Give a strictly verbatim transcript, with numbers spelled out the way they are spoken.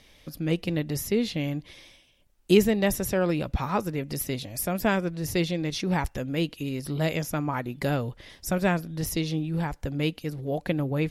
Making a decision isn't necessarily a positive decision. Sometimes the decision that you have to make is letting somebody go. Sometimes the decision you have to make is walking away